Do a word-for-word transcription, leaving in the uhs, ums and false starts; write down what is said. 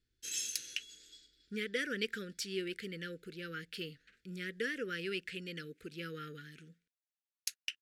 Nyandarua nĩ kaunti yũĩkaine na ũkũria wa kĩ. Nyandarua yũĩkaine na ũkũria wa waru.